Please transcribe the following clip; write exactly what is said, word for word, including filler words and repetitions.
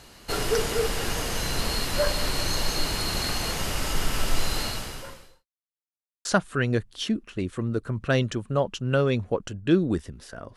Suffering acutely from the complaint of not knowing what to do with himself,